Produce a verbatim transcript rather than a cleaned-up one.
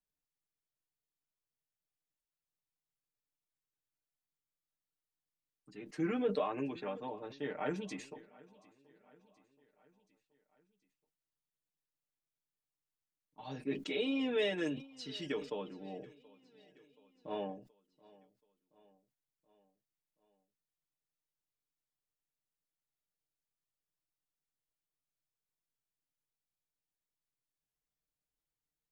이제 들으면 또 아는 곳이라서 사실 알 수도 있어. 아, 그 게임에는 지식이 없어가지고, 어,